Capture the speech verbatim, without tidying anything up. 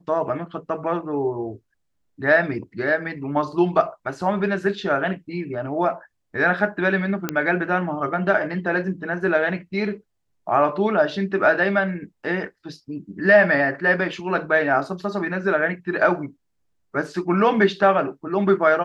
خطاب امين خطاب برضه جامد جامد ومظلوم بقى، بس هو ما بينزلش اغاني كتير يعني. هو اللي انا خدت بالي منه في المجال بتاع المهرجان ده ان انت لازم تنزل اغاني كتير على طول عشان تبقى دايما ايه في س- لامع يعني، تلاقي بقى شغلك باين يعني. عصام صاصا بينزل اغاني كتير قوي، بس كلهم بيشتغلوا كلهم بيفيرالوا.